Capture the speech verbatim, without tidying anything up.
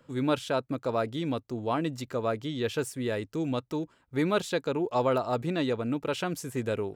ವಿಮರ್ಶಾತ್ಮಕವಾಗಿ ಮತ್ತು ವಾಣಿಜ್ಯಿಕವಾಗಿ ಯಶಸ್ವಿಯಾಯಿತು ಮತ್ತು ವಿಮರ್ಶಕರು ಅವಳ ಅಭಿನಯವನ್ನು ಪ್ರಶಂಸಿಸಿದರು.